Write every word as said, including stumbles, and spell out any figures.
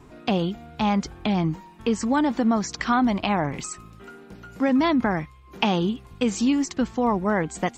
A and N is one of the most common errors. Remember, A is used before words that